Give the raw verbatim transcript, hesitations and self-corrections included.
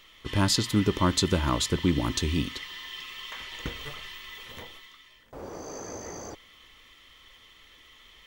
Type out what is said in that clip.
It passes through the parts of the house that we want to heat.